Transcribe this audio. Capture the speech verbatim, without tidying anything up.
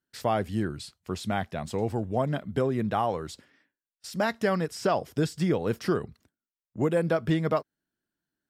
five years for SmackDown. So over one billion dollars. SmackDown itself, this deal, if true, would end up being about